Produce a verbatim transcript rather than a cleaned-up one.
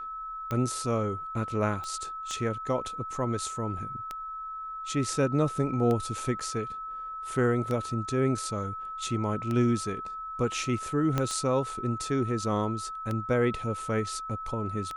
And so, at last, she had got a promise from him. She said nothing more to fix it, fearing that in doing so she might lose it, but she threw herself into his arms and buried her face upon his